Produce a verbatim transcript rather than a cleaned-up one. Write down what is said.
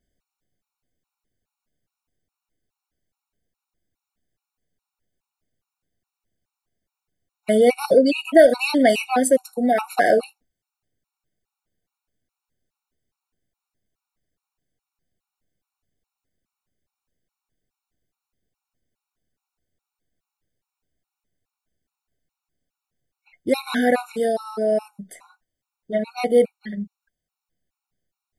هي قولي كده، قولي الميادة مثلا تكون معروفة أوي. يا نهار أبيض، جميلة جدا.